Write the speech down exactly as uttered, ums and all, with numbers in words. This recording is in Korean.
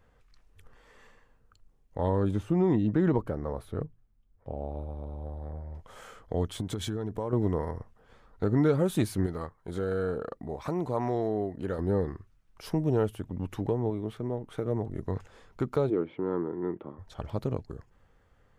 아, 이제 수능이 이백 일밖에 안 남았어요? 아, 어, 진짜 시간이 빠르구나. 네, 근데 할 수 있습니다. 이제 뭐 한 과목이라면 충분히 할 수 있고, 뭐 두 과목이고 세, 세 과목이고 끝까지 열심히 하면은 다 잘 하더라고요.